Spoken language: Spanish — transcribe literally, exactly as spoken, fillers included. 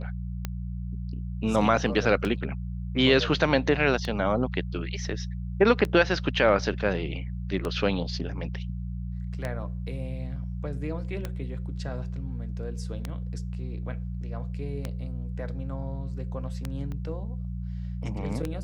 Nomás sí, empieza la película. Y correcto. Es justamente relacionado a lo que tú dices. ¿Qué es lo que tú has escuchado acerca de, de los sueños y la mente? Claro, eh, pues digamos que lo que yo he escuchado hasta el momento del sueño es que, bueno, digamos que en términos de conocimiento, es que el Uh-huh. sueño